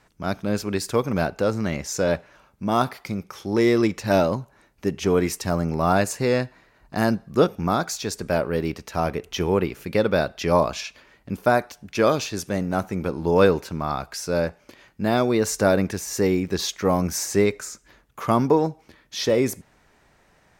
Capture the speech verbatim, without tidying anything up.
Mark knows what he's talking about, doesn't he? So Mark can clearly tell that Geordie's telling lies here. And look, Mark's just about ready to target Geordie. Forget about Josh. In fact, Josh has been nothing but loyal to Mark. So now we are starting to see the strong six crumble. Shay's